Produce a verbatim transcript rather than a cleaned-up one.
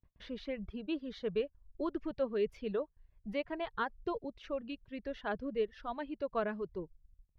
আশিসের ঢিবি হিসেবে উদ্ভূত হয়েছিল, যেখানে আত্ম উৎসর্গীকৃত সাধুদের সমাহিত করা হত।